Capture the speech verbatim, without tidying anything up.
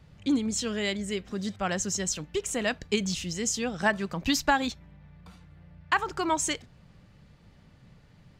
Une émission réalisée et produite par l'association Pixel Up et diffusée sur Radio Campus Paris. Avant de commencer...